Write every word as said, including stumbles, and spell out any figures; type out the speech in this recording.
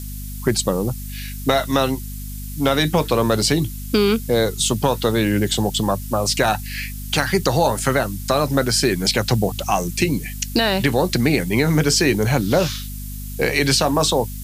Skitspännande. Men, men när vi pratar om medicin mm. eh, så pratar vi ju liksom också om att man ska kanske inte ha en förväntan att medicinen ska ta bort allting. Nej. Det var inte meningen med medicinen heller. Eh, är det samma sak